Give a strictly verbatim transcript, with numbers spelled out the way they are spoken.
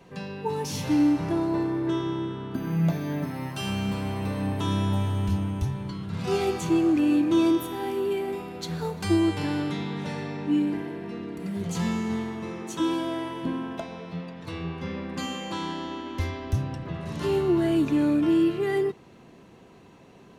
我心动，眼睛里面再也找不到月的季节，因为有你人。